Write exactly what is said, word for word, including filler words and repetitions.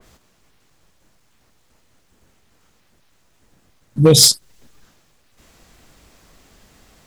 بص